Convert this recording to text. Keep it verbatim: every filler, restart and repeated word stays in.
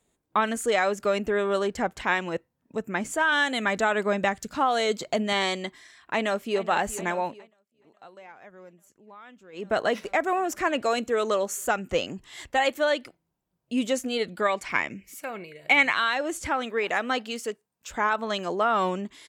honestly, I was going through a really tough time with, with my son and my daughter going back to college. And then I know a few of us, and I won't lay out everyone's laundry, but like everyone was kind of going through a little something that I feel like you just needed girl time. So needed. And I was telling Reed, I'm like used to traveling alone.